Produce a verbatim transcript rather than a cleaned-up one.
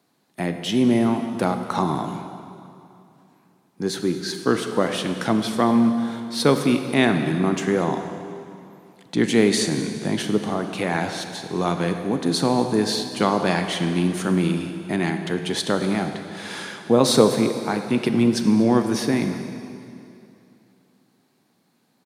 at gmail dot com. This week's first question comes from Sophie M. in Montreal. Dear Jason, thanks for the podcast. Love it. What does all this job action mean for me, an actor just starting out? Well, Sophie, I think it means more of the same.